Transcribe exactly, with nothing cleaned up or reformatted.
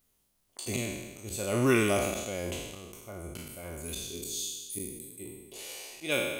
Again, like I said, I really like this band. I'm a fan of this. It's, it, it, you know,